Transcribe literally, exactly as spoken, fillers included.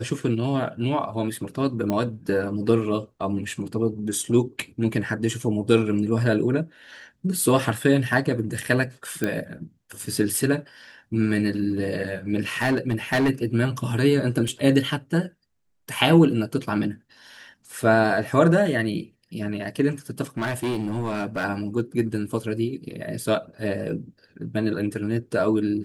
بشوف ان هو نوع، هو مش مرتبط بمواد مضره او مش مرتبط بسلوك ممكن حد يشوفه مضر من الوهله الاولى، بس هو حرفيا حاجه بتدخلك في في سلسله من ال من حال من حاله ادمان قهريه انت مش قادر حتى تحاول انك تطلع منها. فالحوار ده يعني يعني اكيد انت تتفق معايا فيه ان هو بقى موجود جدا الفتره دي، يعني سواء آه، بين الانترنت او